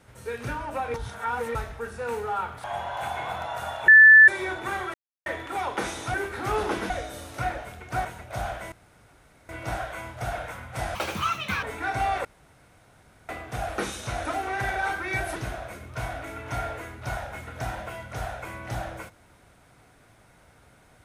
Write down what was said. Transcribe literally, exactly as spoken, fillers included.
Then nobody out here like Brazil rocks. See you through it. Go. Are you cool? Hey, hey, hey, hey. Everybody. Come on. Don't worry about being too.